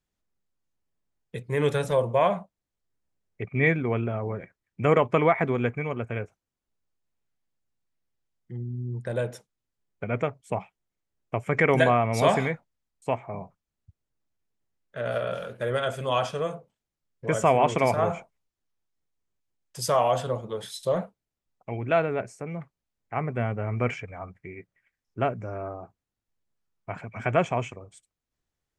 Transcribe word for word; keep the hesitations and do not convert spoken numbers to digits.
اتنين وتلاتة وأربعة. اتنين ولا و- دوري ابطال واحد ولا اتنين ولا ثلاثه؟ مم، تلاتة. ثلاثه صح. طب فاكر هم لا مواسم ايه؟ صح. صح اه. آه تقريبا ألفين وعشرة تسعة و10 و11. و2009. تسعة وعشرة وحداشر صح؟ او لا لا لا استنى يا عم، ده ده هنبرشن يا عم في إيه؟ لا ده ما خ- ما خدهاش عشرة يا اسطى.